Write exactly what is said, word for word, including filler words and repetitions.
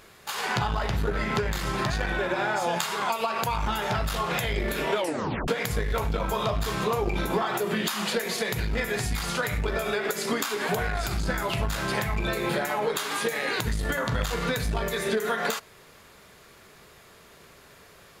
I like pretty things, check it out. I like my hi-hats on A, no basic, don't double up the flow. Ride the beat you chasing, Hennessy straight with a lemon squeeze the quakes. Sounds from the town they down with the ten. Experiment with this like it's different.